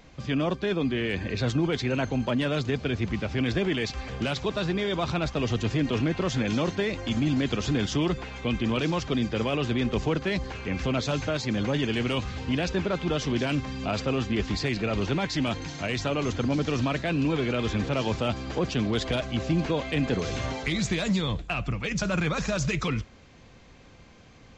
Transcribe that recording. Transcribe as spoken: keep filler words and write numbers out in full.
Norte, donde esas nubes irán acompañadas de precipitaciones débiles. Las cotas de nieve bajan hasta los ochocientos metros en el norte y mil metros en el sur. Continuaremos con intervalos de viento fuerte en zonas altas y en el Valle del Ebro, y las temperaturas subirán hasta los dieciséis grados de máxima. A esta hora los termómetros marcan nueve grados en Zaragoza, ocho en Huesca y cinco en Teruel. Este año aprovecha las rebajas de Col...